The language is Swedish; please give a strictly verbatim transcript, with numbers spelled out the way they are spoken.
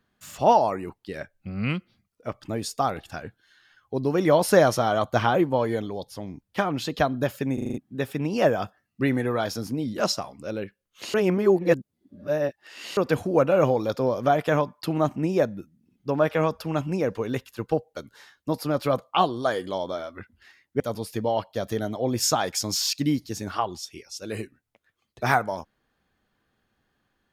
far, Jocke. Mm. Öppnar ju starkt här. Och då vill jag säga så här att det här var ju en låt som kanske kan defini- definiera Bring Me The Horizons nya sound. Eller Rami gjorde eh, åt det hårdare hållet och verkar ha tonat ned. De verkar ha tonat ner på elektropoppen. Något som jag tror att alla är glada över. Vi vet att oss tillbaka till en Ollie Sykes som skriker sin hals hes, eller hur? Det här var